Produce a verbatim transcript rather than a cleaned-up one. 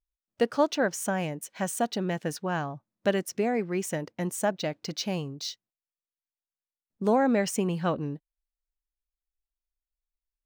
The culture of science has such a myth as well, but it's very recent and subject to change. Laura Mersini Houghton.